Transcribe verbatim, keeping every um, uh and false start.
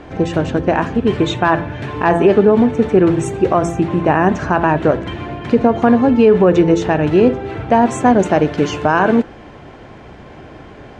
اغتشاشات اخیر کشور از اقدامات تروریستی آسیب دیده‌اند خبر داد. کتابخانه‌های واجد شرایط در سراسر کشور